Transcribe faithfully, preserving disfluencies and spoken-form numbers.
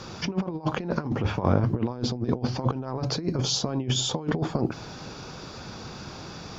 The function of a lock-in amplifier relies on the orthogonality of sinusoidal functions.